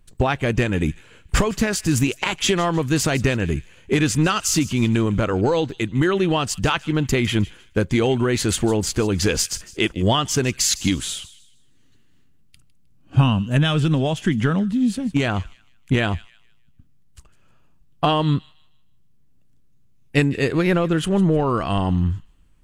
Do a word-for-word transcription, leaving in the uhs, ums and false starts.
Black identity. Protest is the action arm of this identity. It is not seeking a new and better world. It merely wants documentation that the old racist world still exists. It wants an excuse. Huh. And that was in the Wall Street Journal, did you say? Yeah. Yeah. Um, and, uh, you know, there's one more... Um,